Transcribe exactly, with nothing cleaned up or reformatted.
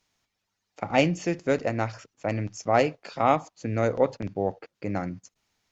Vereinzelt wird er nach seinem Zweig Graf zu Neu-Ortenburg genannt.